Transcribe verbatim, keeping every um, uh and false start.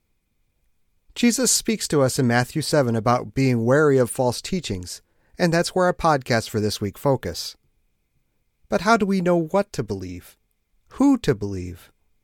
Jesus speaks to us in Matthew seven about being wary of false teachings, and that's where our podcast for this week focus. But how do we know what to believe? Who to believe?